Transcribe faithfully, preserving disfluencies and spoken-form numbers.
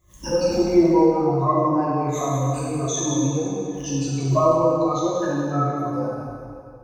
Responia molt enojar amb aigua i fam del que li va ser la vida, sense trobar alguna cosa que li va recordar.